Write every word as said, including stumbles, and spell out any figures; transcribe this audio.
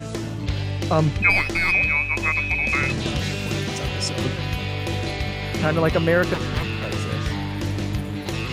Um, kind of like America.